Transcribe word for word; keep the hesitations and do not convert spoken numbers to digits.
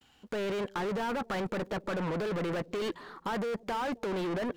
பெயரின் அரிதாக பயன்படுத்தப்படும் முதல் வடிவத்தில் அது தாழ் துணியுடன்